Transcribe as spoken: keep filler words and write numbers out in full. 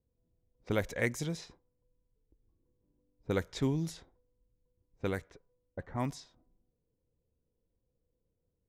Select Exodus. Select Tools. Select Accounts.